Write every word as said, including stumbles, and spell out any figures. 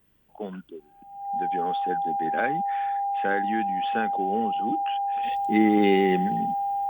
compte de, de violoncelle de Belaï. Ça a lieu du cinq au onze août. Et